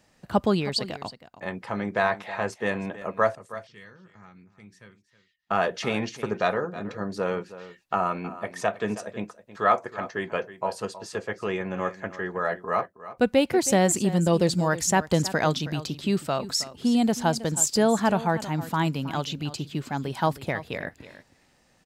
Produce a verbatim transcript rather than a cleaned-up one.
a couple years ago. And coming back has been a breath of fresh air. Um, things have Uh, changed for the better in terms of um, acceptance, I think, throughout the country, but also specifically in the North Country where I grew up. But Baker says even though there's more acceptance for L G B T Q folks, he and his husband still had a hard time finding L G B T Q-friendly healthcare here.